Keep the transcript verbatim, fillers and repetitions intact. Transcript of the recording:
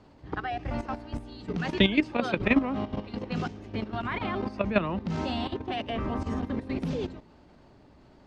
A Bahia prevenção ao suicídio. Mas tem isso? Faz setembro? Tem setembro, setembro amarelo. Não sabia não. Tem, que é, é consciência sobre suicídio.